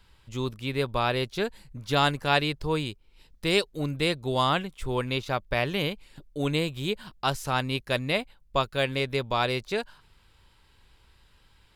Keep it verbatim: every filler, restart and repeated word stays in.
मजूदगी दे बारे च जानकारी थ्होई ते उं'दे गुआंढ छोड़ने शा पैह्‌लें उ'नें गी असानी कन्नै पकड़ने दे बारे च